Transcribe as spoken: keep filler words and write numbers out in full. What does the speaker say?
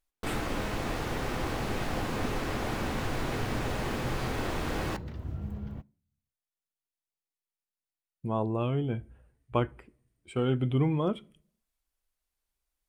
Vallahi öyle. Bak, şöyle bir durum var.